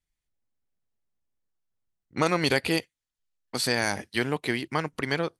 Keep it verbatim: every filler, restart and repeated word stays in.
Mano, mira que, o sea, yo lo que vi, mano, primero